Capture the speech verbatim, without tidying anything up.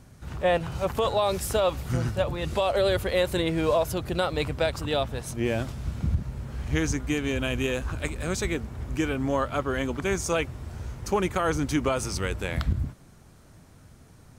And a foot-long sub that we had bought earlier for Anthony, who also could not make it back to the office. Yeah. Here's to give you an idea. I, I wish I could get a more upper angle, but there's like twenty cars and two buses right there.